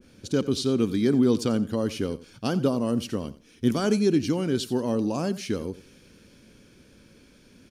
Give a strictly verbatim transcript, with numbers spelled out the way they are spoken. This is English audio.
This episode of the In Wheel Time Car Show. I'm Don Armstrong, inviting you to join us for our live show